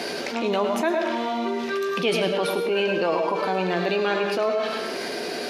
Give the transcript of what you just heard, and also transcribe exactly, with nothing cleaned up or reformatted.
Inovca, kde sme postupili do Kokavy nad Rímavicou.